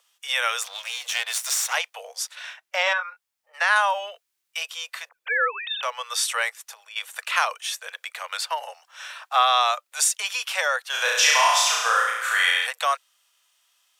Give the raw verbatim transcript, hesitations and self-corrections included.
you know, his legion, his disciples. And now Iggy could barely summon the strength to leave the couch that had become his home. Uh, this Iggy character that Jim Osterberg created had gone